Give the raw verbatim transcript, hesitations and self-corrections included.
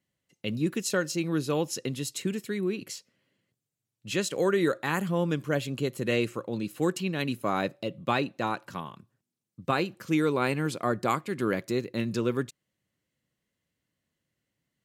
and you could start seeing results in just two to three weeks. Just order your at-home impression kit today for only fourteen ninety-five dollars at Byte dot com. Byte clear liners are doctor-directed and delivered to